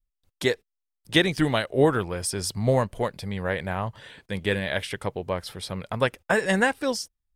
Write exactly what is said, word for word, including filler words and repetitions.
get getting through my order list is more important to me right now than getting an extra couple bucks for some. I'm like, I, and that feels